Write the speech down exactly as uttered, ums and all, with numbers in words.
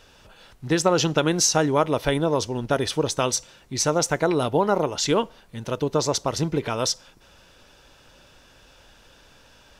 Des de l'Ajuntament s'ha lloat la feina dels voluntaris forestals i s'ha destacat la bona relació entre totes les parts implicades